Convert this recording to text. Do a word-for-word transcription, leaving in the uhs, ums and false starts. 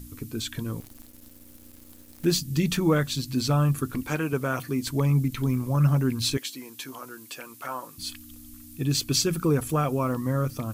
Look at this canoe. This D two X is designed for competitive athletes weighing between one hundred sixty and two hundred ten pounds. It is specifically a flatwater marathon